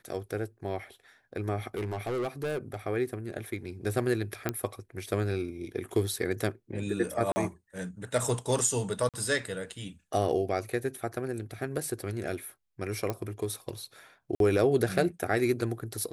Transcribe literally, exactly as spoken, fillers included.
او ثلاث مراحل. المرح... المرحله الواحده بحوالي ثمانين ألف جنيه، ده ثمن الامتحان فقط مش ثمن ال... الكورس، يعني انت ال... بتدفع اه تمانين. بتاخد كورس وبتقعد تذاكر اكيد. اه وبعد كده تدفع ثمن الامتحان بس ثمانين ألف، ملوش علاقه بالكورس خالص. ولو مم. دخلت عادي جدا ممكن تسقط.